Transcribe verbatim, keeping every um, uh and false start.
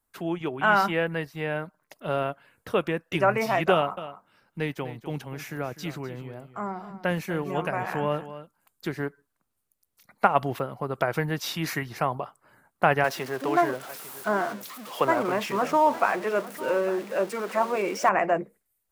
出有一些那些、嗯、呃特别顶级的那种工程师啊、技术人员，嗯，但是我敢说，就是大部分或者百分之七十以上吧，大家其实都是嗯混来混去的。那你们什么时候把这个呃呃就是开会下来的